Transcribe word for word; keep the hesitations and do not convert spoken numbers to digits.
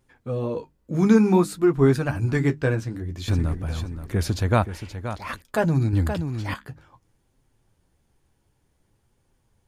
어, 우는 모습을 보여서는 안 되겠다는 생각이 드셨나 봐요. 그래서 제가, 그래서 제가 약간 우는 연기, 약간 우는 약간